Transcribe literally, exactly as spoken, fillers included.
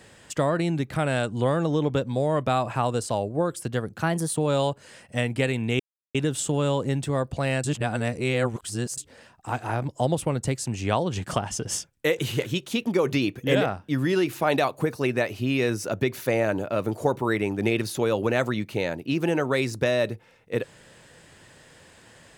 starting to kind of learn a little bit more about how this all works, the different kinds of soil, and getting native soil into our plants. I, I almost want to take some geology classes. It, he, he can go deep. Yeah. And you really find out quickly that he is a big fan of incorporating the native soil whenever you can, even in a raised bed. It